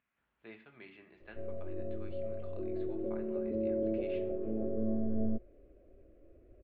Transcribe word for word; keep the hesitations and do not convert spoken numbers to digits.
The information is then provided to a human colleague who will finalize the application.